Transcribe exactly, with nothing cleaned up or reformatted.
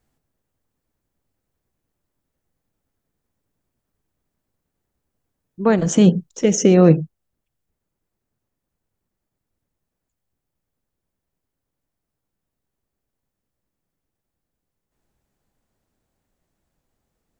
Bueno, sí, sí, sí, uy.